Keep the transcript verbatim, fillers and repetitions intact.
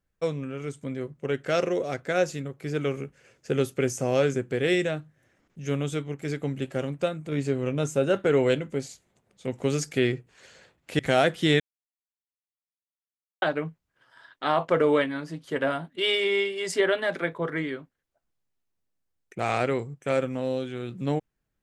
No no le respondió por el carro acá, sino que se los, se los prestaba desde Pereira. Yo no sé por qué se complicaron tanto y se fueron hasta allá, pero bueno, pues son cosas que, que cada quien. Claro. Ah, pero bueno, siquiera. Y hicieron el recorrido. Claro, claro, no, yo no